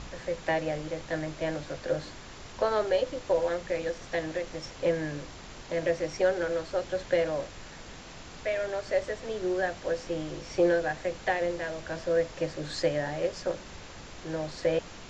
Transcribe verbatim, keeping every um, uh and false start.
afectaría directamente a nosotros como México, aunque ellos están en, en, en recesión, no nosotros, pero pero no sé, esa es mi duda, pues si, si nos va a afectar en dado caso de que suceda eso, no sé.